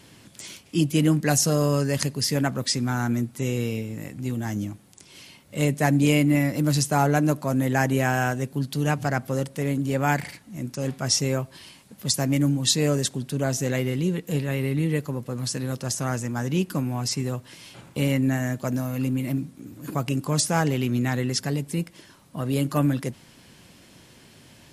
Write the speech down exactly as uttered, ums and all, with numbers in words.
y tiene un plazo de ejecución aproximadamente de un año. Eh, también eh, hemos estado hablando con el área de cultura para poder tener, llevar en todo el paseo pues también un museo de esculturas del aire libre, el aire libre, como podemos tener en otras zonas de Madrid, como ha sido en, eh, cuando elimina, Joaquín Costa al eliminar el Escaléctric, o bien como el que